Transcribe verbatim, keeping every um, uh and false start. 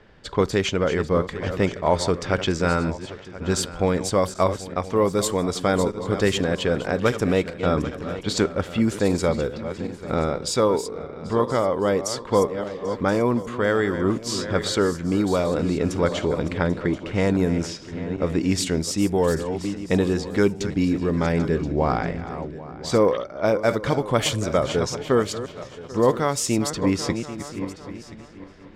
This quotation about your book, I think, also touches on this point. So I'll, I'll, I'll throw this one, this final quotation at you, and I'd like to make um, just a, a few things of it. Uh, so Brokaw writes, quote, "My own prairie roots have served me well in the intellectual and concrete canyons of the eastern seaboard, and it is good to be reminded why." So I have a couple questions about this. First, Brokaw seems to be...